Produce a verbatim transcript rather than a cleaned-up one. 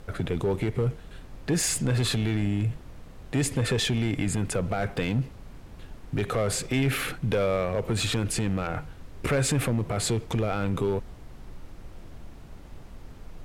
to the goalkeeper. This necessarily this necessarily isn't a bad thing, because if the opposition team are pressing from a particular angle